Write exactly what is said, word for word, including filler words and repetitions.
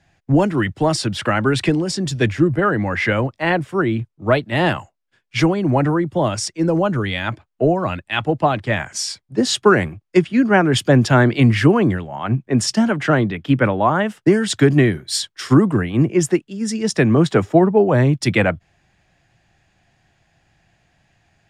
Wondery Plus subscribers can listen to The Drew Barrymore Show ad-free right now. Join Wondery Plus in the Wondery app or on Apple Podcasts. This spring, if you'd rather spend time enjoying your lawn instead of trying to keep it alive, there's good news. TruGreen is the easiest and most affordable way to get a